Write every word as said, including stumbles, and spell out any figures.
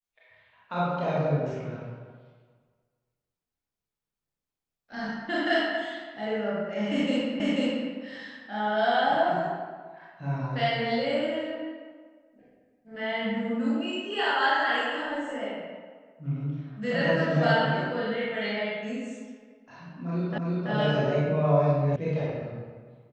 आप क्या करोगे उसके बाद? अरे बाप रे! अ, हाँ। पहले मैं ढूँढूँगी कि आवाज़ आई कहाँ से है? हम्म, पता विलन को चल जाए दोबारा तो मतलब बोलना ही पड़ेगा एटलीस्ट। मतलब मतलब पता चल जाए कि वो आवाज नहीं है, फिर क्या करोगे?